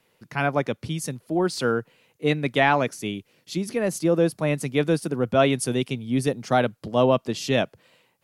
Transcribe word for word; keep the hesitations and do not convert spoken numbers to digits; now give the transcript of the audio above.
kind of like a peace enforcer in the galaxy. She's going to steal those plans and give those to the rebellion so they can use it and try to blow up the ship.